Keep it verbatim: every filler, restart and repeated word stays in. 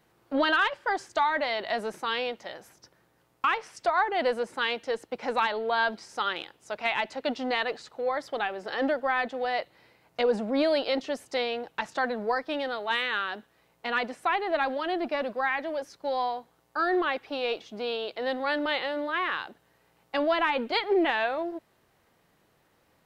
When I first started as a scientist, I started as a scientist because I loved science, okay? I took a genetics course when I was an undergraduate. It was really interesting. I started working in a lab, and I decided that I wanted to go to graduate school, earn my P H D, and then run my own lab. And what I didn't know